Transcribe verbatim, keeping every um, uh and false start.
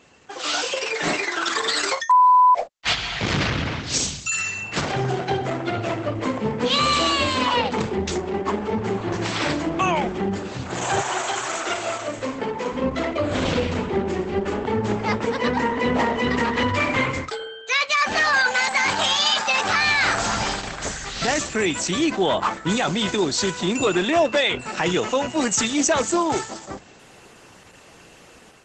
Nestfree 奇异果，营养密度是苹果的六倍，含有丰富奇异酵素。